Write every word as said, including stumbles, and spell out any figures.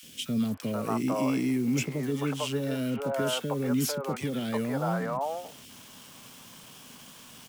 że na to. I, i, i muszę powiedzieć, że po pierwsze rolnicy popierają